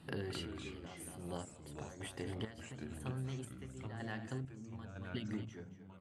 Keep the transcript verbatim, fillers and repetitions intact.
e, şey değil aslında. Müşteri gerçekten insanın ne istediğiyle alakalı bir manipüle gücü.